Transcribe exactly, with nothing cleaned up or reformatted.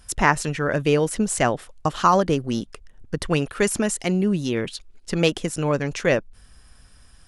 passenger avails himself of holiday week between Christmas and New Year's to make his northern trip.